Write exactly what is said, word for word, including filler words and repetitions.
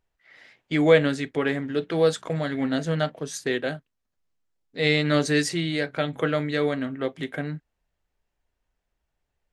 Y bueno, si por ejemplo tú vas como a alguna zona costera, eh, no sé si acá en Colombia, bueno, lo aplican.